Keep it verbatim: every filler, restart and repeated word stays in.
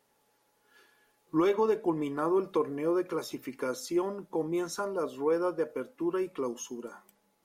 Luego de culminado el torneo de clasificación comienzan las ruedas de Apertura y Clausura.